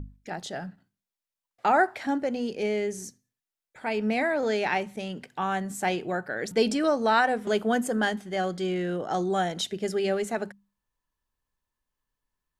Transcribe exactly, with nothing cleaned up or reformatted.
Gotcha. Our company is primarily, I think, on-site workers. They do a lot of, like, once a month they'll do a lunch because we always have a